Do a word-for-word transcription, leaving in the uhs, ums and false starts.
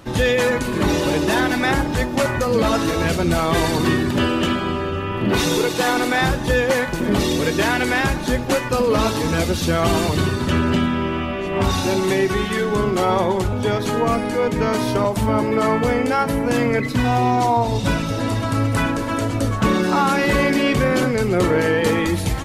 Dick, put it down to magic with the love you never known. Put it down to magic, put it down to magic with the love you never shown. Then maybe you will know just what good does show from knowing nothing at all. I ain't even in the race.